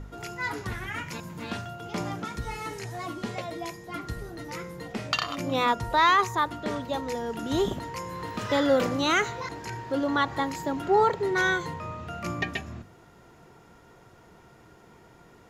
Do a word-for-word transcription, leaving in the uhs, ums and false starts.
Ternyata satu jam lebih telurnya belum matang sempurna.